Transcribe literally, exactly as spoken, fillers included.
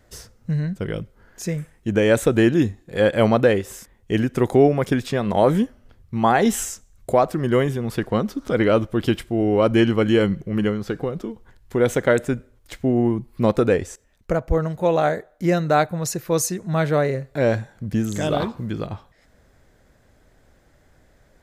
uhum. tá ligado? Sim. E daí essa dele é, é uma dez. Ele trocou uma que ele tinha nove, mais quatro milhões e não sei quanto, tá ligado? Porque, tipo, a dele valia um milhão e não sei quanto, por essa carta, tipo, nota dez. Pra pôr num colar e andar como se fosse uma joia. É, bizarro, Caralho. bizarro.